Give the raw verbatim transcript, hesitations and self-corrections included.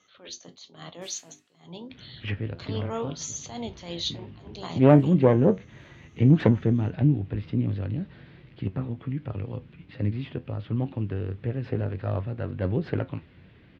for such matters as planning, clean roads, sanitation, and life. Mais un grand dialogue, et nous, ça nous fait mal, à nous, aux Palestiniens et aux Israéliens, qui n'est pas reconnu par l'Europe. Ça n'existe pas. Seulement quand Pérez est là avec Arafat, Davos, c'est là qu'on...